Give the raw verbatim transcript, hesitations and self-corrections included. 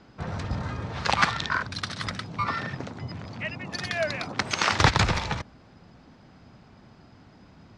Enemies in the area!